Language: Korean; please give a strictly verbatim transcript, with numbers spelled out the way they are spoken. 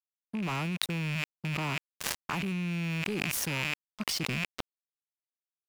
마음이 좀 뭔가 아린 게 있어요. 확실히.